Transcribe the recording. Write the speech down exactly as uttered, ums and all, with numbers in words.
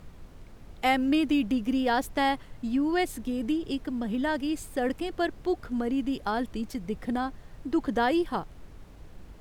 M A the degree आस्तै US गेदी इक महिला गी सड़कें पर भुक्खमरी दी हालती च दिक्खना दुखदाई हा।